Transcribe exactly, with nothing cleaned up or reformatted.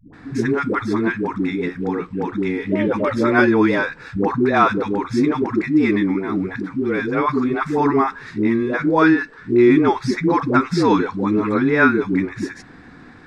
No es personal porque, por, porque en lo personal voy a, por plato, por, sino porque tienen una, una estructura de trabajo y una forma en la cual eh, no, se cortan solos, cuando en realidad lo que necesitan